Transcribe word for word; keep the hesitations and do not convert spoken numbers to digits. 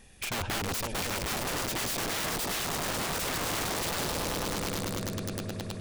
shall have its official